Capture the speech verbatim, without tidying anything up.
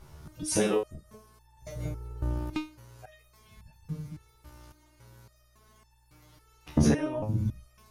cero. cero.